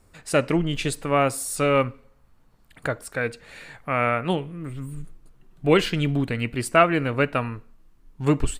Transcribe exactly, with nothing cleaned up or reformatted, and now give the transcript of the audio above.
сотрудничество с, как сказать, э, ну, больше не будут они представлены в этом выпуске.